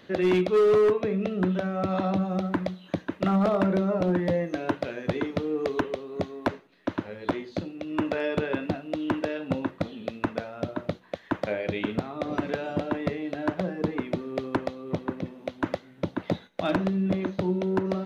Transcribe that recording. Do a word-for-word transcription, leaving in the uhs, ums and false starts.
హరి గోవింద నారాయణ హరి ఓ హరి సుందర నంద ముకుంద హరి నారాయణ హరి ఓ అన్ని పూల